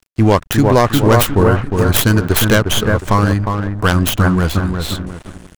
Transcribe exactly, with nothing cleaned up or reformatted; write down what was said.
He walked two blocks westward and ascended the steps of a fine brownstone residence.